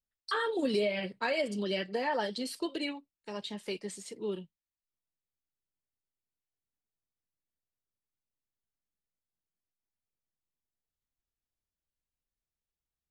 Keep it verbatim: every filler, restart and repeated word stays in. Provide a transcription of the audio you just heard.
A mulher, a ex-mulher dela, descobriu que ela tinha feito esse seguro.